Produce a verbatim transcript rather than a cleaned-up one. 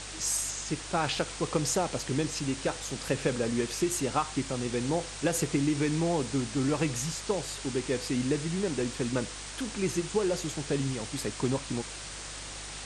c'est pas à chaque fois comme ça, parce que même si les cartes sont très faibles à l'U F C, c'est rare qu'il y ait un événement. Là, c'était l'événement de, de leur existence au B K F C. Il l'a dit lui-même, David Feldman. Toutes les étoiles, là, se sont alignées. En plus, avec Conor qui monte